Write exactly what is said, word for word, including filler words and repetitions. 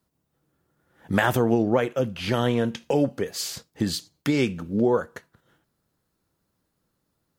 Mather will write a giant opus, his big work.